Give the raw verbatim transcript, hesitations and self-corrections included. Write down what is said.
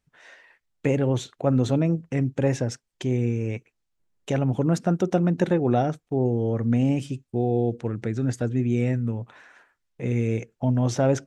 Pero s- cuando son en- empresas que, que a lo mejor no están totalmente reguladas por México, por el país donde estás viviendo, eh, o no sabes